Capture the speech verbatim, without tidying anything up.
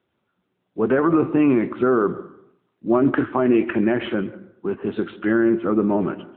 Whatever the thing exurb, one could find a connection with his experience of the moment.